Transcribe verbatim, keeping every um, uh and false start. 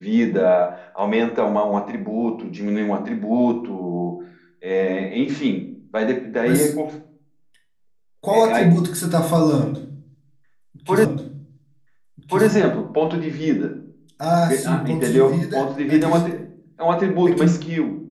vida, aumenta uma- um atributo, diminui um atributo, é, enfim, vai de- daí é, Mas conf- qual é- aí, atributo que você está falando? Que, por, ex- van- que, por exemplo, ponto de vida, ah, sim, ah, pontos de entendeu? vida Ponto de é vida é um, aquele. atri- é um É atributo, uma que skill.